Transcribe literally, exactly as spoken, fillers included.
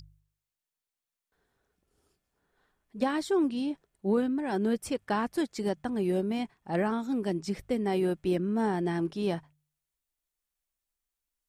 야숑기 오에머 노치 가츠치가 땅 요메 랑흥간 직대 나요 비마 남기